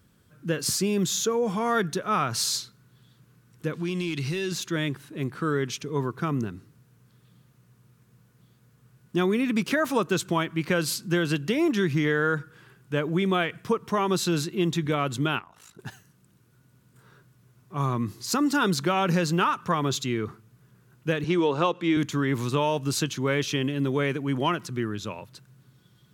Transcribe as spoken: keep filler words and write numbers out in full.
that seem so hard to us that we need his strength and courage to overcome them. Now, we need to be careful at this point because there's a danger here that we might put promises into God's mouth. um, sometimes God has not promised you that he will help you to resolve the situation in the way that we want it to be resolved.